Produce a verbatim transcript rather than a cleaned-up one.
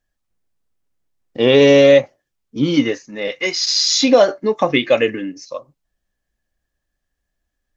ええ、いいですね。え、滋賀のカフェ行かれるんですか？